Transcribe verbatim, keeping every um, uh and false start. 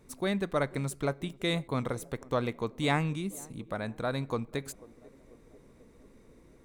cuente, para que nos platique con respecto al ecotianguis y para entrar en contexto.